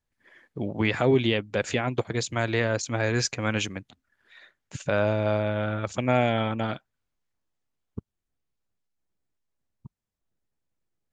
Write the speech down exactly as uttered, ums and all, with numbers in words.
ويحاول يبقى في عنده حاجه اسمها اللي هي اسمها ريسك مانجمنت. ف... فانا انا